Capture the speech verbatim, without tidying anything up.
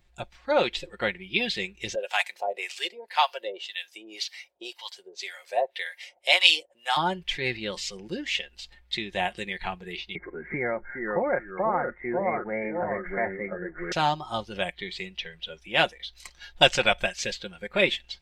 approach that we're going to be using is that if I can find a linear combination of these equal to the zero vector, any non-trivial solutions to that linear combination equal to zero correspond to a way of expressing the sum of the vectors in terms of the others. Let's set up that system of equations.